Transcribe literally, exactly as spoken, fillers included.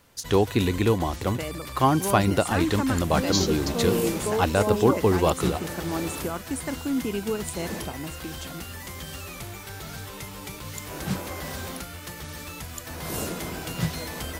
Stock ഇല്ലെങ്കിലോ മാത്രം can't find the item എന്ന button ഉപയോഗിച്ച് അല്ലാത്തപ്പോൾ ഒഴിവാക്കുക.